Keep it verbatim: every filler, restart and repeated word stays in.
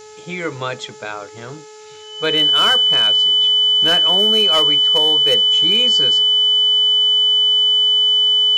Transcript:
hear much about him. But in our passage, not only are we told that Jesus